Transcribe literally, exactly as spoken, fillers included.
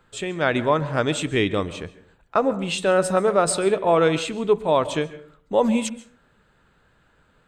چه این مریوان همه چی پیدا میشه. اما بیشتر از همه وسایل آرایشی بود و پارچه. مام هیچ